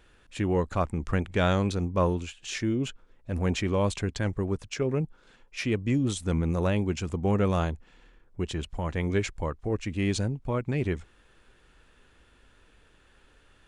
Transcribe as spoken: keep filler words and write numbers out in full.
She wore cotton print gowns and bulged shoes, and when she lost her temper with the children, she abused them in the language of the borderline, which is part English, part Portuguese, and part native.